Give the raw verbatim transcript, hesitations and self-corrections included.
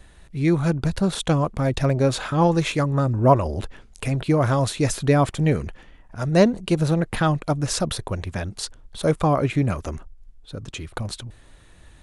You had better start by telling us how this young man Ronald came to your house yesterday afternoon, and then give us an account of the subsequent events, so far as you know them," said the Chief Constable.